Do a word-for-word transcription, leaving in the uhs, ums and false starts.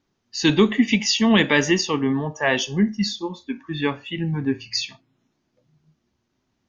Ce docu-fiction est basé sur le montage multi-sources de plusieurs films de fiction.